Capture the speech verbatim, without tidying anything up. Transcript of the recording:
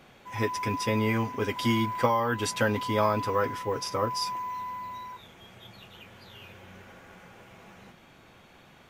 hit continue. With a keyed car, just turn the key on until right before it starts.